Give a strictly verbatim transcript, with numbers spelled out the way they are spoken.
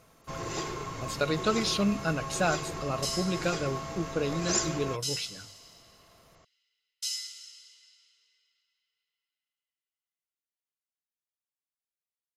Els territoris són annexats a la República d'Ucraïna i Bielorússia.